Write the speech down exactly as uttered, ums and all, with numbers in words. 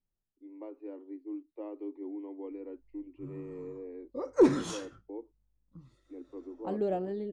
in base al risultato che uno vuole raggiungere nel corpo, nel proprio corpo. Allora, nelle,